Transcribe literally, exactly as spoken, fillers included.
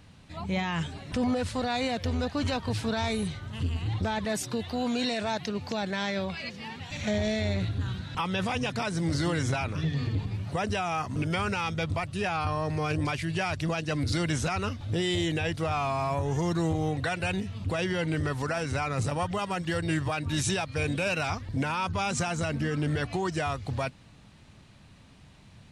Yeah, tumefurahia, tumekuja kufurahi baada ya siku kuu ile raha tulikuwa nayo. Eh, amefanya kazi mzuri sana. Kwanza nimeona amepatia Mashujaa kiwanja mzuri sana. Hii inaitwa Uhuru Gardens. Kwa hivyo nimefurahi sana sababu hapa ndio nilipandishia bendera na hapa sasa ndio nimekuja kupata